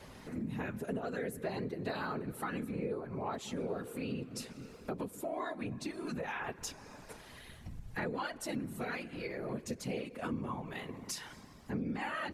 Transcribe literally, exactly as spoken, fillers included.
have others bend down in front of you and wash your feet. But before we do that, I want to invite you to take a moment. Imagine